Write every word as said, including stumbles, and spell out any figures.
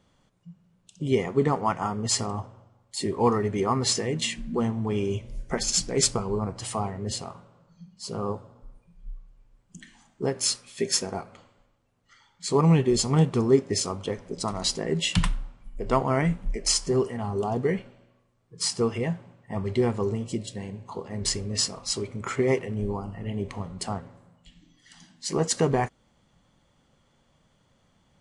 yeah, we don't want our missile to already be on the stage. When we press the spacebar, we want it to fire a missile. So let's fix that up. So what I'm going to do is I'm going to delete this object that's on our stage, but don't worry, it's still in our library. It's still here, and we do have a linkage name called M C Missile, so we can create a new one at any point in time. So let's go back.